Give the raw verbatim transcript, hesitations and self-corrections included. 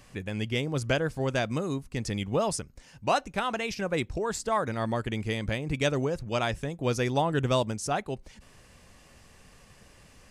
and the game was better for that move, continued Wilson. But the combination of a poor start in our marketing campaign, together with what I think was a longer development cycle,